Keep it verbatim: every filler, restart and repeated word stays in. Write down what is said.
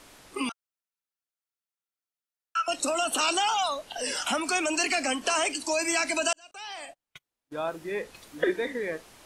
थोड़ा सालो, हम कोई मंदिर का घंटा है कि कोई भी आके बजा जाता है यार। ये ये देख रहे हैं